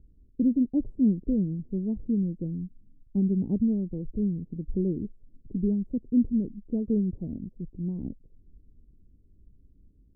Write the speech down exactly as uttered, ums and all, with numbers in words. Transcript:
It is an excellent thing for ruffianism and an admirable thing for the police to be on such intimate juggling terms with the night.